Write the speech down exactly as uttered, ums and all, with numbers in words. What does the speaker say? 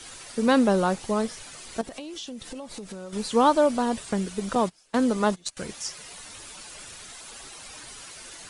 Remember, likewise, that the ancient philosopher was rather a bad friend of the gods and the magistrates.